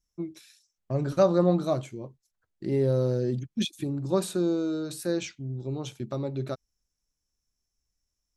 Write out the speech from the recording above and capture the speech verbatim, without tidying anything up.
Un gras vraiment gras, tu vois. Et, euh, et du coup, j'ai fait une grosse euh, sèche où vraiment j'ai fait pas mal de cardio.